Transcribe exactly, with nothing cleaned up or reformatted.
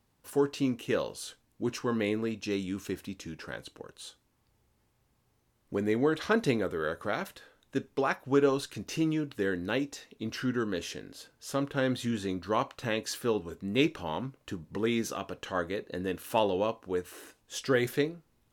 fourteen kills, which were mainly J U fifty-two transports. When they weren't hunting other aircraft, the Black Widows continued their night intruder missions, sometimes using drop tanks filled with napalm to blaze up a target and then follow up with strafing,